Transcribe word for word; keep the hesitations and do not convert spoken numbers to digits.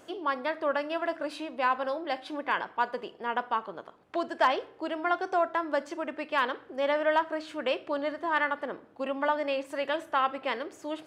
മഞ്ഞൾ തുടങ്ങിയവയുടെ കൃഷി വ്യാപനവും ലക്ഷ്യമിട്ടാണ് പദ്ധതി നടപ്പാക്കുന്നത്. പുതുതായി കുരുമുളക് തോട്ടം വെച്ചുപിടിപ്പിക്കാനും നിലവിലുള്ള കൃഷിയുടെ പുനരുദ്ധാരണത്തിനും കുരുമുളക് നഴ്സറികൾ സ്ഥാപിക്കാനും സൂക്ഷ്മ